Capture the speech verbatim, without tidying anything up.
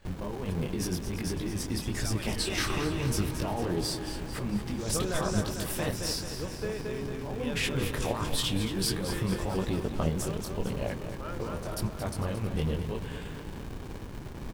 Boeing is as big as it is is because it gets trillions of dollars from the U S Department of Defense. Boeing should have collapsed years ago from the quality of the planes that it's putting out. That's, that's my own opinion. But